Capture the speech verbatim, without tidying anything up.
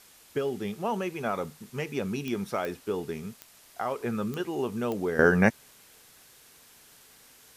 building, well, maybe not a, maybe a medium-sized building out in the middle of nowhere next